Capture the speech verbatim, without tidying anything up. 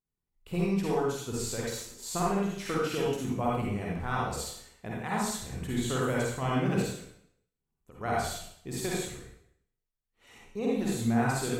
King George the Sixth summoned Churchill to Buckingham Palace and asked him to serve as Prime Minister. The rest is history. In his massive